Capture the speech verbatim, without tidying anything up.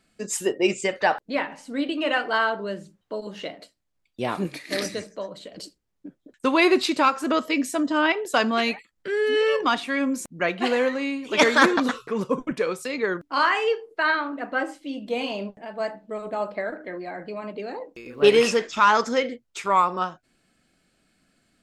that they zipped up. Yes, reading it out loud was bullshit. Yeah. It was just bullshit. The way that she talks about things sometimes, I'm like, mm, mushrooms regularly? Like, are you like, low dosing or? I found a BuzzFeed game of what Roald Dahl character we are. Do you want to do it? Like, it is a childhood trauma